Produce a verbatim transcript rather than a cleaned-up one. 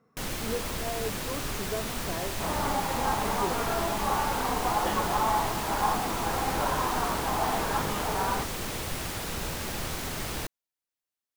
Il offrait d'autres avantages